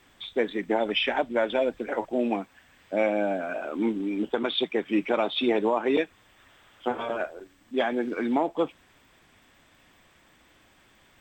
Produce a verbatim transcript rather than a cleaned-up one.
استاذن هذا الشعب. لا زالت الحكومة متمسكة في كراسيها الواهية. ف يعني الموقف